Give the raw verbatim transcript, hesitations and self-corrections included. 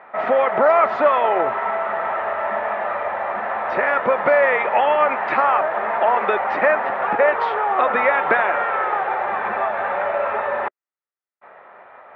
For Brasso. Tampa Bay on top on the tenth pitch of the at-bat.